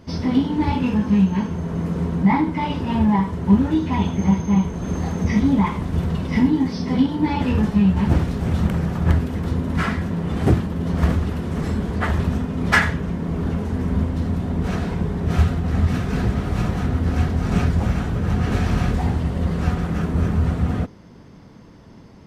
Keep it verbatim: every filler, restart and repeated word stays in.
スクリーン前でございます。南海線はお乗り換えください。次は住吉スクリーン前でございます。